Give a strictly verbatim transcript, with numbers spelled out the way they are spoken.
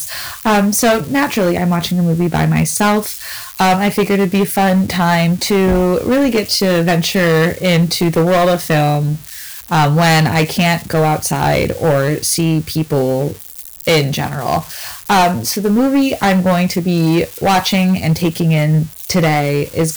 Um, so naturally, I'm watching a movie by myself. Um, I figured it'd be a fun time to really get to venture into the world of film um, when I can't go outside or see people in general. Um, so the movie I'm going to be watching and taking in today is